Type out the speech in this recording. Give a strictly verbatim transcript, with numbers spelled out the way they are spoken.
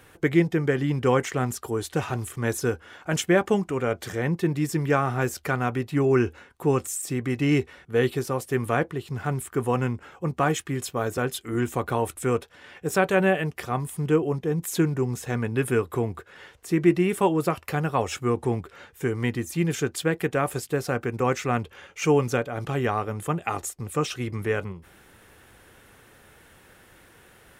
beginnt in Berlin Deutschlands größte Hanfmesse. Ein Schwerpunkt oder Trend in diesem Jahr heißt Cannabidiol, kurz C B D, welches aus dem weiblichen Hanf gewonnen und beispielsweise als Öl verkauft wird. Es hat eine entkrampfende und entzündungshemmende Wirkung. C B D verursacht keine Rauschwirkung. Für medizinische Zwecke darf es deshalb in Deutschland schon seit ein paar Jahren von Ärzten verschrieben werden.